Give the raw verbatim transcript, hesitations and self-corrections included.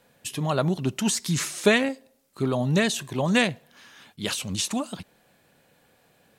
Justement, l'amour de tout ce qui fait que l'on est ce que l'on est. Il y a son histoire.